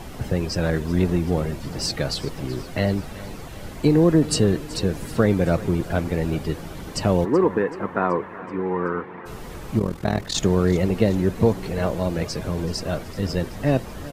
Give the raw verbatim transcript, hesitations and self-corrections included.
things that I really wanted to discuss with you. And in order to, to frame it up, we, I'm going to need to tell a little bit about your your backstory. And again, your book, An Outlaw Makes It Home, is, uh, is an ep